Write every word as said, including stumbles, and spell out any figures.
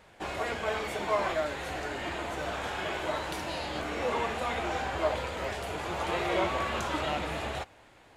I have my own safari art experience. You know what I'm talking about?